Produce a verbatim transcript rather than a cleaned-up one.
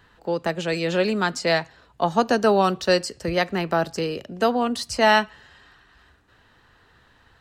Także jeżeli macie ochotę dołączyć, to jak najbardziej dołączcie.